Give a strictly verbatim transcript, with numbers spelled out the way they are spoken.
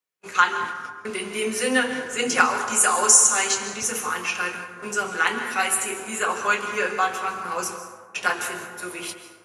kann. Und in dem Sinne sind ja auch diese Auszeichnungen, diese Veranstaltungen in unserem Landkreis, die diese auch heute hier in Bad Frankenhausen stattfinden, so wichtig.